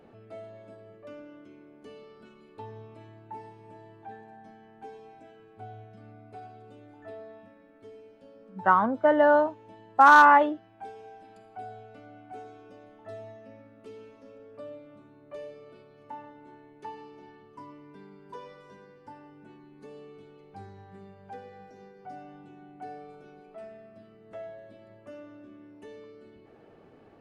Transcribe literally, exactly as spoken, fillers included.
Brown color, pie.